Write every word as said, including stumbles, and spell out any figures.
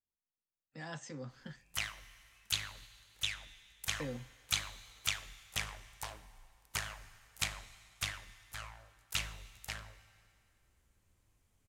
Ah, sí, po. Sí, po.